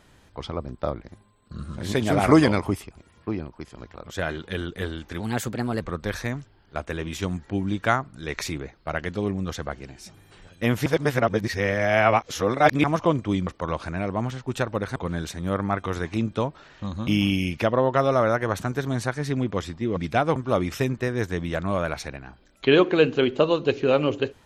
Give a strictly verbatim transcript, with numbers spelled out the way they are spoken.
Cosa lamentable. Uh-huh. Eso influye en el juicio. Influye en el juicio, claro. O sea, el, el, el Tribunal Supremo le protege, la televisión pública le exhibe, para que todo el mundo sepa quién es. En fin, vamos con Twins, por lo general. Vamos a escuchar, por ejemplo, con el señor Marcos de Quinto, uh-huh. y que ha provocado, la verdad, que bastantes mensajes y muy positivos. Invitado, por ejemplo, a Vicente desde Villanueva de la Serena. Creo que el entrevistado de Ciudadanos de